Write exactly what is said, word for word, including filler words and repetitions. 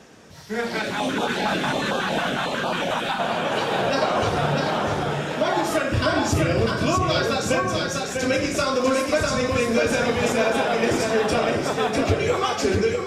Martin said times pluralize that sentence to make it sound the most threatening thing that's ever been said in the history of time. Can you imagine?